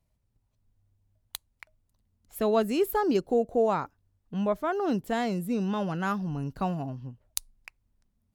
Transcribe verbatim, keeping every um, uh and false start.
Sɛ wɔdze isam yɛ kookoo a, mbofra no ntaa nndzi mma hɔn ahom nnka hɔn ho.